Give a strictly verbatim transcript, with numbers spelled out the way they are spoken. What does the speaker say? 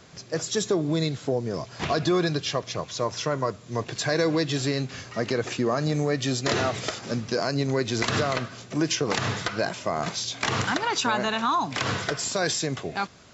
It's just a winning formula. I do it in the chop chop. So I'll throw my, my potato wedges in. I get a few onion wedges now, and the onion wedges are done literally that fast. I'm going to try right? that at home. It's so simple. Okay.